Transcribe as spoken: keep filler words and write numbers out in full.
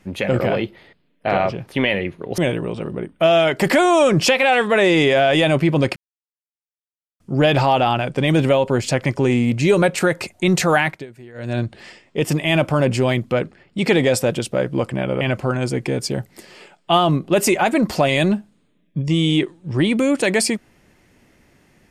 generally. Okay. Gotcha. Uh, humanity rules. Humanity rules, everybody. Uh, Cocoon! Check it out, everybody! Uh, yeah, no, people in the red hot on it. The name of the developer is technically Geometric Interactive here, and then it's an Annapurna joint, but you could have guessed that just by looking at it. Annapurna as it gets here. Um, let's see, I've been playing the reboot, I guess you...